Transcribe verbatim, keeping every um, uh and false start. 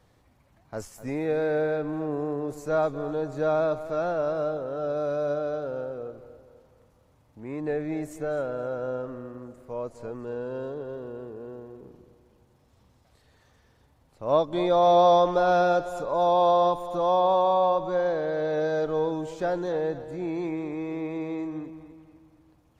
هستی موسی بن جعفر می نویسم فاطمه تا قیامت آفتاب روشن دین